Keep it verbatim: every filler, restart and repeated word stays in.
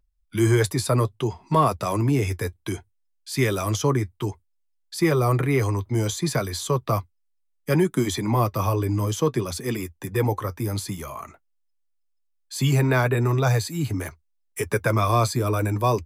Lyhyesti sanottu, maata on miehitetty, siellä on sodittu, siellä on riehunut myös sisällissota, ja nykyisin maata hallinnoi sotilaseliitti demokratian sijaan. Siihen nähden on lähes ihme, että tämä aasialainen valtio